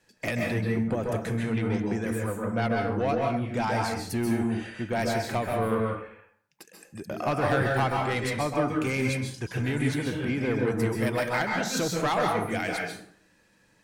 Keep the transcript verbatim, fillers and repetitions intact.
ending, but the community will be there for no matter what you guys do. You guys can cover other Harry Potter games, other games. The community's going to be there with you, and like I'm just so proud of you guys.